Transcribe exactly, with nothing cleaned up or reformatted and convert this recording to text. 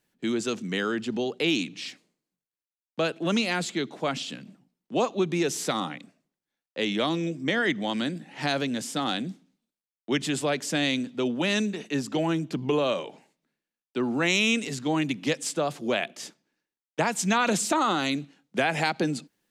who is of marriageable age. But let me ask you a question. What would be a sign? A young married woman having a son, which is like saying the wind is going to blow. The rain is going to get stuff wet. That's not a sign. That happens